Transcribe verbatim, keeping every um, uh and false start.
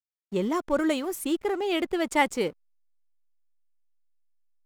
எல்லா பொருளையும் சீக்கிரமே எடுத்து வச்சாச்சு